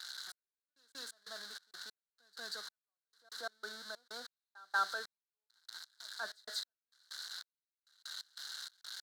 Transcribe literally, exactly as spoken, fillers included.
मैंने जब वही मैंने यहाँ पर अच्छा